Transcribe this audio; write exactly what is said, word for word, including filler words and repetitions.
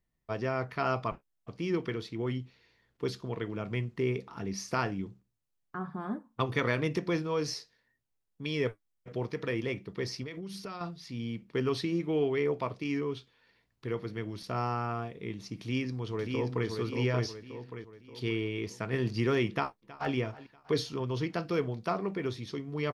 vaya a cada par- partido, pero sí voy pues como regularmente al estadio, Ajá. aunque realmente pues no es mi de- deporte predilecto, pues sí me gusta, sí pues lo sigo, veo partidos, pero pues me gusta el ciclismo, sobre todo por estos días que están en el Giro de Italia, pues no, no soy tanto de montarlo, pero sí soy muy